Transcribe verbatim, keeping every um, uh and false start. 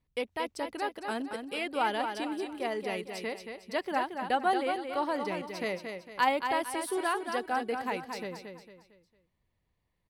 एकटा चक्रक अन्त ए द्वारा चिह्नित कयल जाइत छै जकरा डबल ए कहल जाइत छै आ एकटा सीसुरा जकाँ देखाइत छै।